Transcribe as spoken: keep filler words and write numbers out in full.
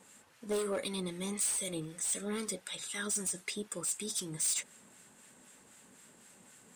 They were in an immense setting, surrounded by thousands of people speaking a strange